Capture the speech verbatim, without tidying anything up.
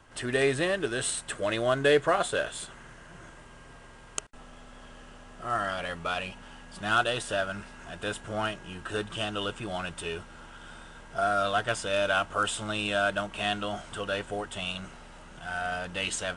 Two days into this twenty-one day process. Alright everybody, it's now day seven. At this point you could candle if you wanted to. Uh, like I said, I personally uh, don't candle till day fourteen. Uh, day seven